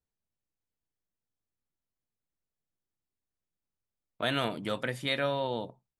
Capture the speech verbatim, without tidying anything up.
Bueno, yo prefiero